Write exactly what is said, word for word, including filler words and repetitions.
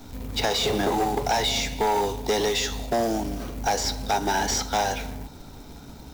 چشم او اشک و دلش خون از غم اصغر.